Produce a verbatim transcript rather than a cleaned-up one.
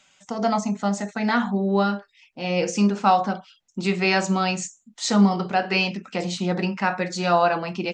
Toda a nossa infância foi na rua. É, eu sinto falta de ver as mães chamando pra dentro, porque a gente ia brincar, perdia a hora, a mãe queria